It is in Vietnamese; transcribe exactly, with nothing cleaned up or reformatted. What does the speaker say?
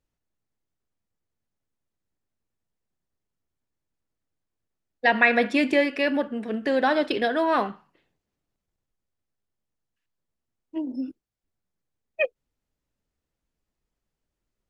Là mày mà chia chơi cái một phần tư đó cho chị nữa đúng không?